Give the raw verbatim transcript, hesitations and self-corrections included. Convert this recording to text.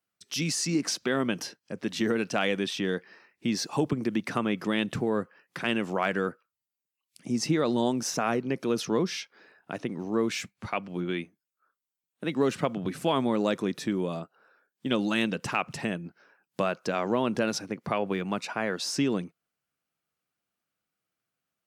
G C experiment at the Giro d'Italia this year. He's hoping to become a Grand Tour kind of rider. He's here alongside Nicolas Roche. I think Roche probably, I think Roche probably far more likely to, uh, you know, land a top ten. But uh, Rohan Dennis, I think, probably a much higher ceiling.